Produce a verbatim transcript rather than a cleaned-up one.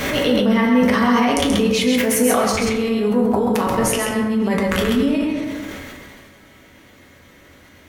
एक बयान में कहा है कि देश में फंसे ऑस्ट्रेलियाई लोगों को वापस लाने में मदद के लिए